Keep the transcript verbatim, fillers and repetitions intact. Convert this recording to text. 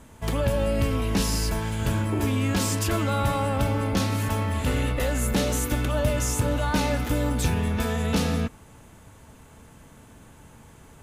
Place we used to love. Is this the place that I've been dreaming?